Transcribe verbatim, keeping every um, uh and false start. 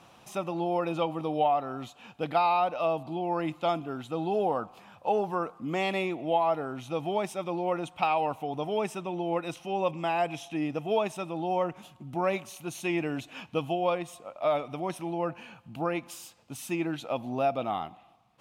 of the Lord is over the waters. The God of glory thunders. The Lord over many waters. The voice of the Lord is powerful. The voice of the Lord is full of majesty. The voice of the Lord breaks the cedars. The voice, uh, the voice of the Lord breaks the cedars of Lebanon.